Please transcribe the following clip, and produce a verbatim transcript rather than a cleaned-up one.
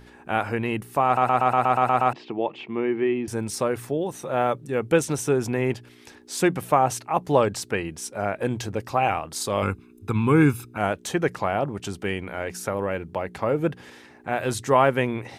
uh, who need fast to watch movies and so forth. Uh, you know, businesses need super fast upload speeds uh, into the cloud. So the move uh, to the cloud, which has been uh, accelerated by COVID, uh, is driving